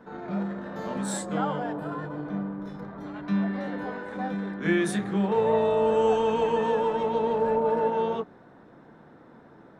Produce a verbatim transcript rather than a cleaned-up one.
of a storm. Is it cold?